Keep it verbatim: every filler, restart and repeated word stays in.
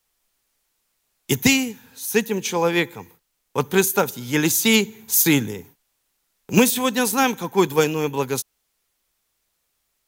И ты с этим человеком, вот представьте, Елисей с Илией. Мы сегодня знаем, какое двойное благословение.